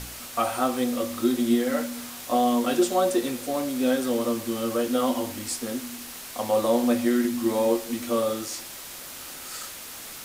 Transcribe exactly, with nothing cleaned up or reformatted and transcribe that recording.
are having a good year. Um, I just wanted to inform you guys on what I'm doing right now. I'm beasting. I'm allowing my hair to grow out because